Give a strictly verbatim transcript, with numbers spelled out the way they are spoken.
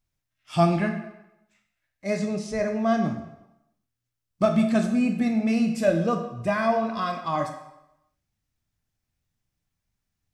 hunger as un ser humano. But because we've been made to look down on our